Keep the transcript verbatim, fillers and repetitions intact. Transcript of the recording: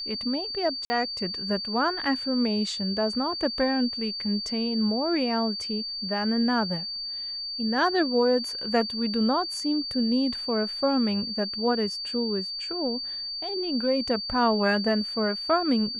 It may be objected that one affirmation does not apparently contain more reality than another. In other words, that we do not seem to need for affirming that what is true is true any greater power than for affirming